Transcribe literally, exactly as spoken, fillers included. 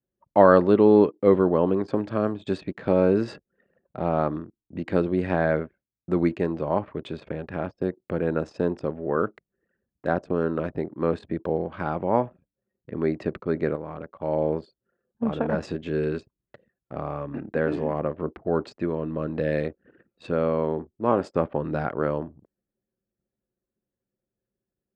are a little overwhelming sometimes just because um, because we have the weekends off, which is fantastic, but in a sense of work, that's when I think most people have off, and we typically get a lot of calls, a I'm lot of sure. messages. Um, there's a lot of reports due on Monday, so a lot of stuff on that realm.